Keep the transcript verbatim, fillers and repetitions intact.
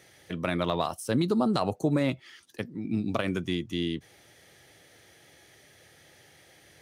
il brand Lavazza, e mi domandavo come un brand di, di